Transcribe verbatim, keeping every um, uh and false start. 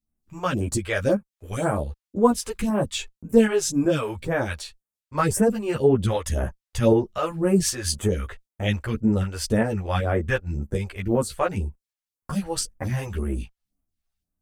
Money together? Well, what's the catch? There is no catch. My seven-year-old daughter told a racist joke and couldn't understand why I didn't think it was funny. I was angry.